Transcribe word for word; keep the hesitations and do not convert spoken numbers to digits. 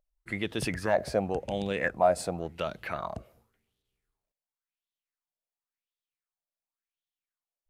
You can get this exact symbol only at my symbol dot com.